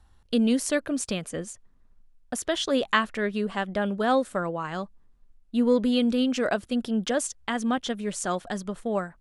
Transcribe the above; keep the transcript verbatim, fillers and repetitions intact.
In new circumstances, especially after you have done well for a while, you will be in danger of thinking just as much of yourself as before.